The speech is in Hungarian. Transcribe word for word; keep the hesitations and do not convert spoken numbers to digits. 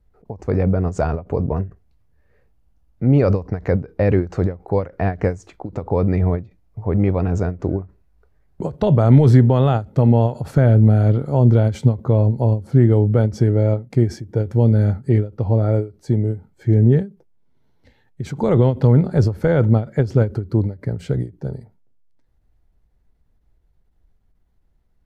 ott vagy ebben az állapotban. Mi adott neked erőt, hogy akkor elkezdj kutakodni, hogy, hogy mi van ezen túl? A Tabán moziban láttam a, a Feldmár Andrásnak a, a Frigauf Bencével készített Van-e élet a halál előtt című filmjét, és akkor arra gondoltam, hogy na, ez a Feldmár, ez lehet, hogy tud nekem segíteni.